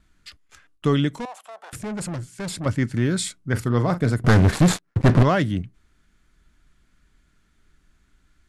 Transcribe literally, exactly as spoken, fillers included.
Το υλικό αυτό απευθύνεται σε μαθητές και μαθήτριες δευτεροβάθμιας εκπαίδευσης και προάγει